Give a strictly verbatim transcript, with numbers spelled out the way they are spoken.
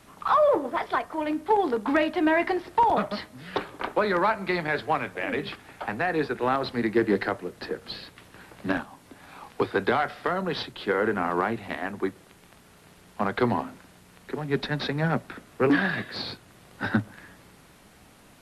Oh, that's like calling pool the great American sport. Well, your rotten game has one advantage, and that is it allows me to give you a couple of tips. Now, with the dart firmly secured in our right hand, we... Oh, now, come on. Come on, you're tensing up. Relax.